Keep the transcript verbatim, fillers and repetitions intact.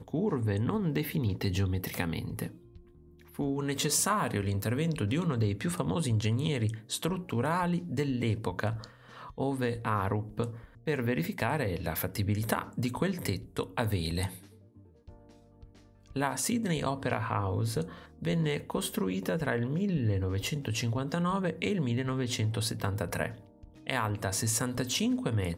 curve non definite geometricamente. Fu necessario l'intervento di uno dei più famosi ingegneri strutturali dell'epoca, Ove Arup, per verificare la fattibilità di quel tetto a vele. La Sydney Opera House venne costruita tra il millenovecentocinquantanove e il millenovecentosettantatré. È alta sessantacinque metri